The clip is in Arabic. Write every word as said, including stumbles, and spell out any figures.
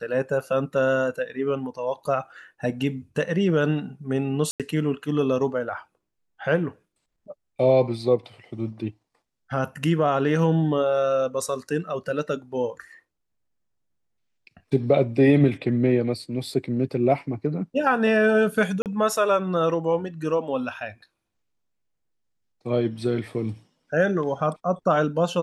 ثلاثة، فانت تقريبا متوقع هتجيب تقريبا من نص كيلو لكيلو الا ربع لحم. حلو. اه بالظبط في الحدود دي. هتجيب عليهم آه، بصلتين او ثلاثة كبار. تبقى قد ايه من الكمية؟ مثلا نص كمية اللحمة كده؟ يعني في حدود مثلا أربعمائة جرام ولا حاجة. طيب زي الفل. حلو. وهتقطع البصل